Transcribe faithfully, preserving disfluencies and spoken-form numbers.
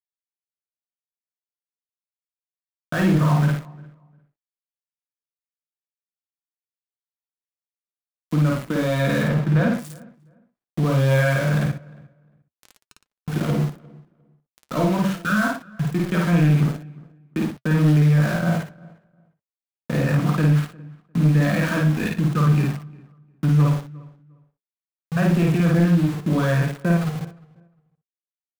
أي نوع كنا في درس و أول مرة شفتها حسيت فيها حاجة غريبة، فاهم اللي هي مختلفة من أي حد يقدر كده بالظبط، هادية كده باين وسهلة